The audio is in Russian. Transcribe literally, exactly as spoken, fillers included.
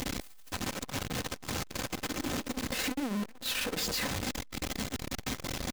Фильм шесть.